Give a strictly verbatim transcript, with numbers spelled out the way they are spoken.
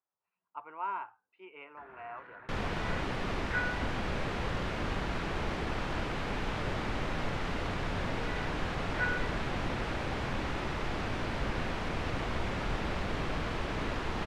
เอาเป็นว่าพี่เอลงแล้วเดี๋ยว